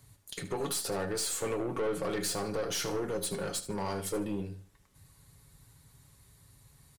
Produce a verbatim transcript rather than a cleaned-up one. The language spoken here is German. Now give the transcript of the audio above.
Geburtstages von Rudolf Alexander Schröder zum ersten Mal verliehen.